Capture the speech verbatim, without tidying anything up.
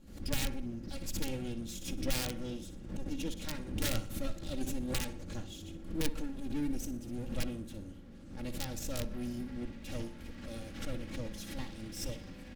driving experience to drivers that they just can't get for anything like the cost. We're currently doing this interview at Donington, and if I said we would take uh, Craner Copse flat in sick